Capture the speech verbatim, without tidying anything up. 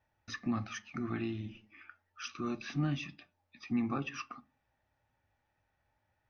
к матушке, говоря ей: «Что это значит? Это не батюшка».